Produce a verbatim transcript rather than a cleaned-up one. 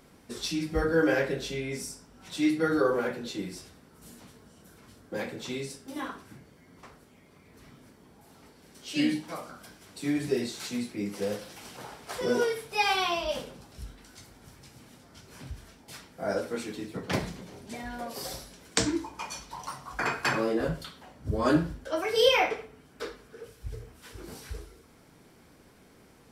Is cheeseburger, mac and cheese, cheeseburger or mac and cheese? Mac and cheese? No. Cheeseburger. Tuesday's cheese pizza. Tuesday! Alright, let's brush your teeth real quick. No. Elena, one. Over here!